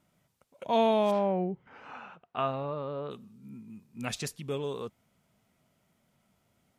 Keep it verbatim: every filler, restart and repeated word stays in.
Oh. A naštěstí byl